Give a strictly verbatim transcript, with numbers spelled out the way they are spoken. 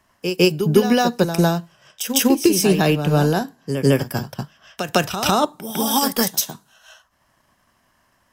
एक दुबला पतला छोटी सी हाइट वाला लड़का था, पर था बहुत अच्छा।